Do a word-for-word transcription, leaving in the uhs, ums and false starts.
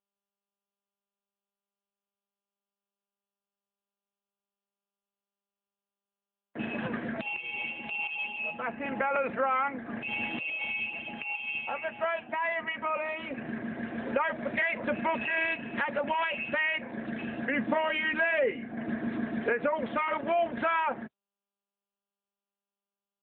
Sebastian Bella's rung. Have a great day, everybody. Don't forget to book in at the White Tent before you leave. There's also water